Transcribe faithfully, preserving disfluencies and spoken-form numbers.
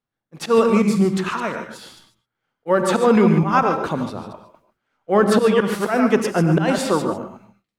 until it needs new tires, or until a new model comes out, or until your friend gets a nicer one,